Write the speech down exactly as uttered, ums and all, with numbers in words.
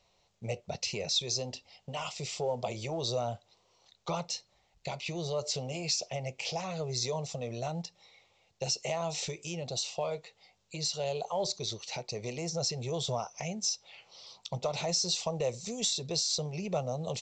mit Matthias. Wir sind nach wie vor bei Josua. Gott gab Josua zunächst eine klare Vision von dem Land, das er für ihn und das Volk Israel ausgesucht hatte. Wir lesen das in Josua eins und dort heißt es, von der Wüste bis zum Libanon und